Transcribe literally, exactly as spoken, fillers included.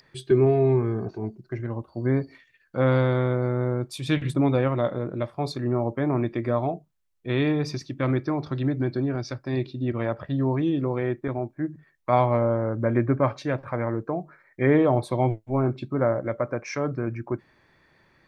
Justement, euh, attends, peut-être que je vais le retrouver. Euh, tu sais, justement, d'ailleurs, la, la France et l'Union européenne en étaient garants, et c'est ce qui permettait, entre guillemets, de maintenir un certain équilibre. Et a priori, il aurait été rompu par euh, bah, les deux parties à travers le temps, et on se renvoie un petit peu la, la patate chaude du côté